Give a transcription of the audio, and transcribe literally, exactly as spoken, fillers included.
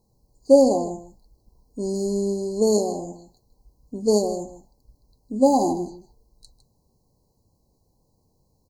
there, there, there, then.